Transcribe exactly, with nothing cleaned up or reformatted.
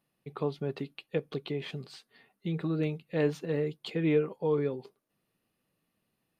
in cosmetic applications, including as a carrier oil.